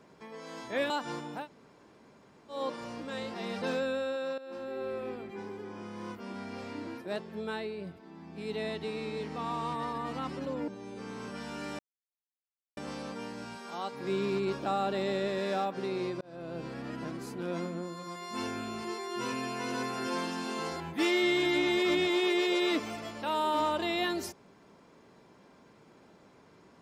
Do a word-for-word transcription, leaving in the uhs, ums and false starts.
Jag har åt mig är död. Tvätt mig i det dyrbara blod. Att vita det jag blivit en snö.